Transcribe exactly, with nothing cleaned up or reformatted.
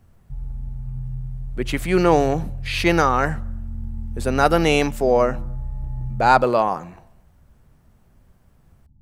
which, if you know, Shinar is another name for Babylon.